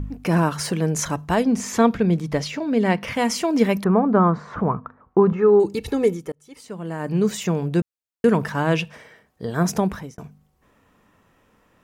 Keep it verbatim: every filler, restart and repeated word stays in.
Car cela ne sera pas une simple méditation, mais la création directement d'un soin audio hypnoméditatif sur la notion de, de l'ancrage, l'instant présent.